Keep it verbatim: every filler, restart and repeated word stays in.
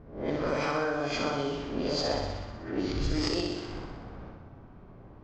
and put however much money we set. three, three, eight.